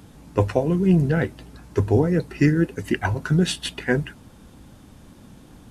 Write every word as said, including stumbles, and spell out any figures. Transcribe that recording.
The following night, the boy appeared at the alchemist's tent.